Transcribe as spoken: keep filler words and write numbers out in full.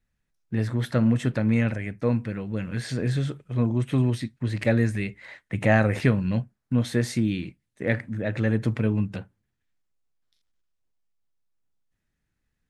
Les gusta mucho también el reggaetón, pero bueno, esos, esos son gustos musi- musicales de, de cada región, ¿no? No sé si te ac- aclaré tu pregunta.